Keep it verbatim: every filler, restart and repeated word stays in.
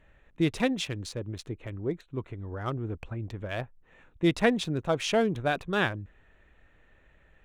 "The attention," said Mister Kenwigs, looking around with a plaintive air, "the attention that I've shown to that man."